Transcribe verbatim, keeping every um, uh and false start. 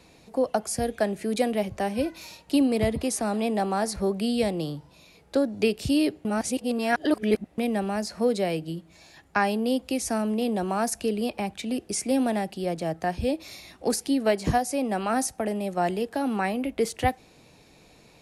को अक्सर कन्फ्यूजन रहता है कि मिरर के सामने नमाज होगी या नहीं। तो देखिए मासी की में नमाज हो जाएगी। आईने के सामने नमाज के लिए एक्चुअली इसलिए मना किया जाता है, उसकी वजह से नमाज पढ़ने वाले का माइंड डिस्ट्रैक्ट